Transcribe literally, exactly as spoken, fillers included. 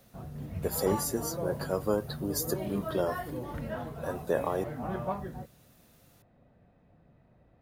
The faces were covered with the blue cloth, and their eyes